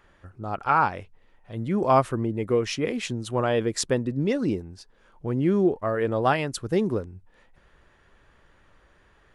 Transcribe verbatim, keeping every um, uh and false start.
not I. And you offer me negotiations when I have expended millions, when you are in alliance with England.